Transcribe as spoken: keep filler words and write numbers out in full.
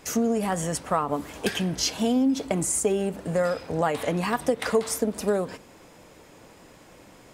truly has this problem. It can change and save their life, and you have to coax them through.